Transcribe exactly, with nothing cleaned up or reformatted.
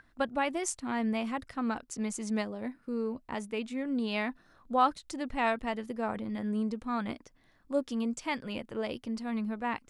But by this time they had come up to Missus Miller, who, as they drew near, walked to the parapet of the garden and leaned upon it, looking intently at the lake and turning her back